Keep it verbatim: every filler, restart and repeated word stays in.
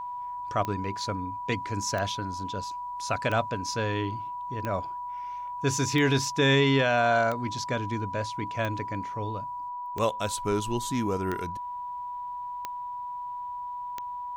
probably make some big concessions and just suck it up and say, you know, this is here to stay. Uh, we just got to do the best we can to control it. Well, I suppose we'll see whether a